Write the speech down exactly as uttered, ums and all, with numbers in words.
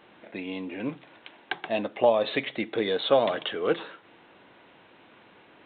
the engine and apply sixty P S I to it,